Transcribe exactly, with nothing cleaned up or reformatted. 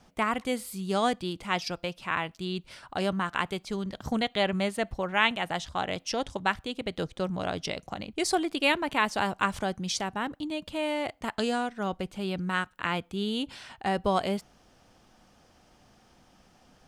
درد زیادی تجربه کردید؟ آیا مقعدتون خون قرمز پررنگ ازش خارج شد؟ خب وقتی که به دکتر مراجعه کنید. یه سوال دیگه هم که از افراد میشنوم اینه که آیا رابطه مقعدی باعث